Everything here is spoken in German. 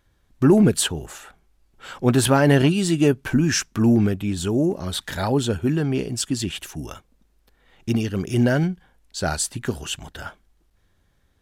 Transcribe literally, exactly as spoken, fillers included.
Blumetzhof. Und es war eine riesige Plüschblume, die so aus krauser Hülle mir ins Gesicht fuhr. In ihrem Innern saß die Großmutter.